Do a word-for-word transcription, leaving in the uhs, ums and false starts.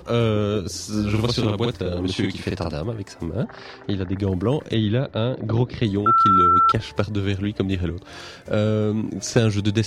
Euh, je vois sur la boîte un monsieur qui fait tardam avec sa main. Il a des gants blancs et il a un gros crayon qu'il cache par devers lui, comme dirait l'autre. Euh, c'est un jeu de dessin.